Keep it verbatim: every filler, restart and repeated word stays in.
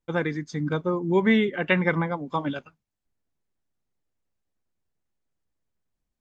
था अरिजीत सिंह का, तो वो भी अटेंड करने का मौका मिला था।